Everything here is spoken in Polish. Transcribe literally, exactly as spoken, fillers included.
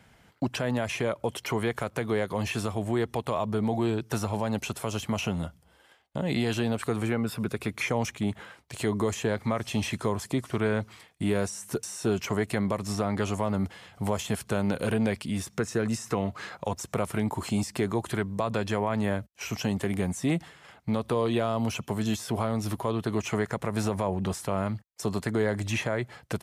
uczenia się od człowieka tego, jak on się zachowuje, po to, aby mogły te zachowania przetwarzać maszyny. No i jeżeli na przykład weźmiemy sobie takie książki takiego gościa jak Marcin Sikorski, który jest z człowiekiem bardzo zaangażowanym właśnie w ten rynek i specjalistą od spraw rynku chińskiego, który bada działanie sztucznej inteligencji, no to ja muszę powiedzieć, słuchając wykładu tego człowieka, prawie zawału dostałem co do tego, jak dzisiaj te